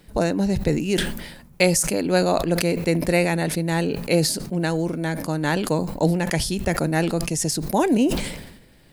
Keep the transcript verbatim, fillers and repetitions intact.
podemos despedir. Es que luego lo que te entregan al final es una urna con algo o una cajita con algo que se supone